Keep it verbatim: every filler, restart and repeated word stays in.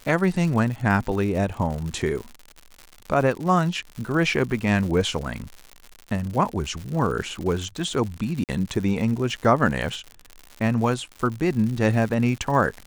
Everything went happily at home, too. But at lunch, Grisha began whistling, and what was worse, was disobedient to the English governess, and was forbidden to have any tart.